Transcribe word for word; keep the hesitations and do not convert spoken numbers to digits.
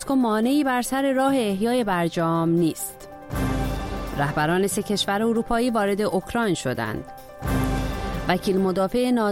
مانعی بر سر راه احیای برجام نیست. رهبران سه کشور اروپایی وارد اوکراین شدند. وکیل مدافع